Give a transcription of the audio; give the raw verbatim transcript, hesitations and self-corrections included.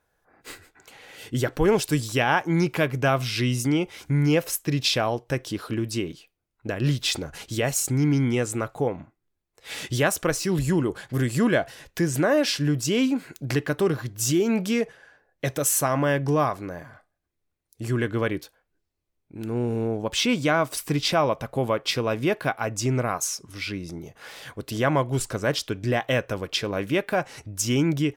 И я понял, что я никогда в жизни не встречал таких людей. Да, лично. Я с ними не знаком. Я спросил Юлю, говорю, Юля, ты знаешь людей, для которых деньги — это самое главное? Юля говорит, ну, вообще я встречала такого человека один раз в жизни. Вот я могу сказать, что для этого человека деньги